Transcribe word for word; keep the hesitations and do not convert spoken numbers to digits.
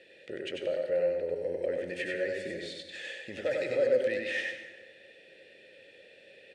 spiritual background, or, or even if you're an atheist, you might, you might not be